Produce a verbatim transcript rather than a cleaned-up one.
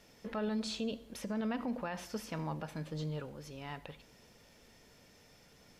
I palloncini, secondo me con questo siamo abbastanza generosi, eh, perché